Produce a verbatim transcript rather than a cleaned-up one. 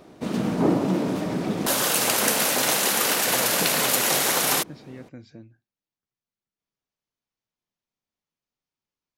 Saiatzen zen.